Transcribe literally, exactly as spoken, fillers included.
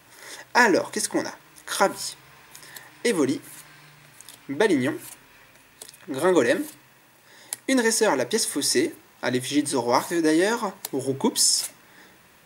Alors, qu'est-ce qu'on a? Krabi, Evoli, Balignon, Gringolem, une Racer, la pièce faussée, à l'effigie de Zoroark d'ailleurs, Roucoups,